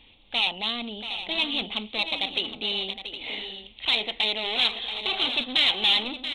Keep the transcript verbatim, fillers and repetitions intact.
ก่อนหน้านี้ก็ยังเห็นทำตัวปกติดีใครจะไปรู้อ่ะว่าเขาคิดแบบนั้น